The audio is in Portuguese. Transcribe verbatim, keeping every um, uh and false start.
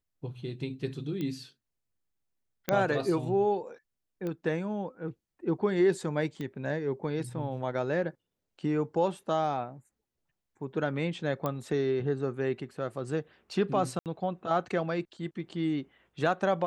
porque tem que ter tudo isso para Cara, eu atração. vou. Eu tenho. Eu, eu conheço uma equipe, né? Eu conheço Uhum. uma galera que eu posso estar futuramente, né? Quando você resolver aí o que que você vai fazer, te Sim. passando contato, que é uma equipe que já trabalha